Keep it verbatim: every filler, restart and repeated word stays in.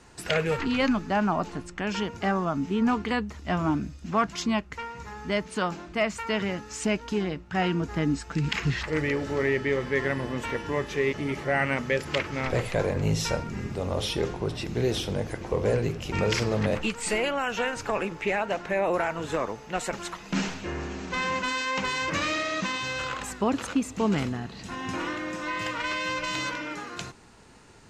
I jednog dana otac kaže, evo vam vinograd, evo vam voćnjak, deco, testere, sekire, pravimo tenisko igrište. Prvi ugovor je bio dve gramofonske ploče i hrana besplatna. Pekare nisam donosio kući, bili su nekako veliki, mrzilo me. I cela ženska olimpijada peva u ranu zoru, na srpskom. Sportski spomenar.